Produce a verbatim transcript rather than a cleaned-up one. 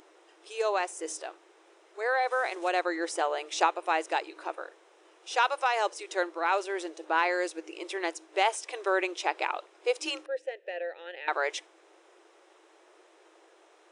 P O S system. Wherever and whatever you're selling, Shopify's got you covered. Shopify helps you turn browsers into buyers with the internet's best converting checkout. fifteen percent better on average.